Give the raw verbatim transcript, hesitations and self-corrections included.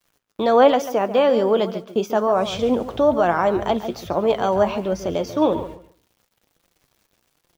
نوال السعداوي ولدت في سبعة وعشرين أكتوبر عام ألف وتسعمائة وواحد وثلاثين.